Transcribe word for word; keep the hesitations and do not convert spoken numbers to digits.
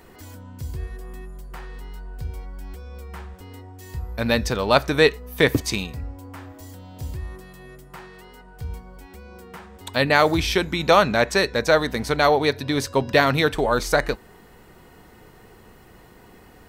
And then to the left of it, fifteen. And now we should be done. That's it. That's everything. So now what we have to do is go down here to our second.